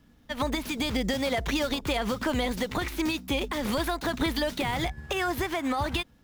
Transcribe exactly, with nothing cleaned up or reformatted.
Nous avons décidé de donner la priorité à vos commerces de proximité, à vos entreprises locales et aux événements organisés.